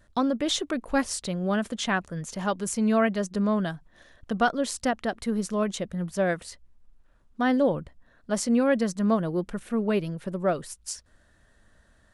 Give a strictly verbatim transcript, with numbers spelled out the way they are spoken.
On the bishop requesting one of the chaplains to help the Signora Desdemona, the butler stepped up to his lordship and observed, "My lord, La Signora Desdemona will prefer waiting for the roasts."